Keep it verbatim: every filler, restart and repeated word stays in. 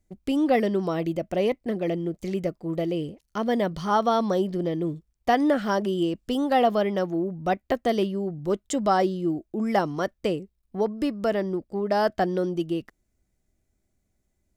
ಪಿಂಗಳನು ಮಾಡಿದ ಪ್ರಯತ್ನಗಳನ್ನು ತಿಳಿದ ಕೂಡಲೇ ಅವನ ಭಾವ ಮೈದುನನು ತನ್ನ ಹಾಗೆಯೇ ಪಿಂಗಳವರ್ಣವೂ ಬಟ್ಟತಲೆಯೂ ಬೊಚ್ಚುಬಾಯಿಯೂ ಉಳ್ಳ ಮತ್ತೆ ಒಬ್ಬಿಬ್ಬರನ್ನು ಕೂಡಾ ತನ್ನೊಂದಿಗೆ